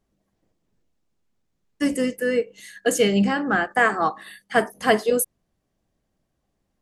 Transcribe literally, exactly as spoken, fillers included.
对对对，而且你看马大哦，他他就